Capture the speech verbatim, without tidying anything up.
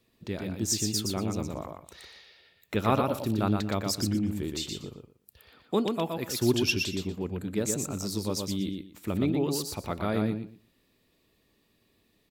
der ein bisschen zu langsam war. Gerade auf dem Land gab es genügend Wildtiere. Und auch exotische Tiere wurden gegessen, also sowas wie Flamingos, Papageien.